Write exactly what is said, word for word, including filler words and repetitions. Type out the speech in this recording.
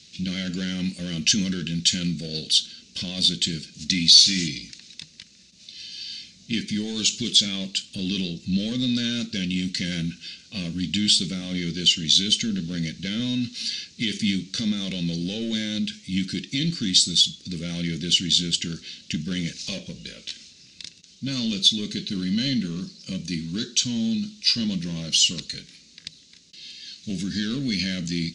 diagram around two hundred ten volts positive D C. If yours puts out a little more than that, then you can uh, reduce the value of this resistor to bring it down. If you come out on the low end, you could increase this, the value of this resistor to bring it up a bit. Now let's look at the remainder of the Ricktone Tremodrive circuit. Over here we have the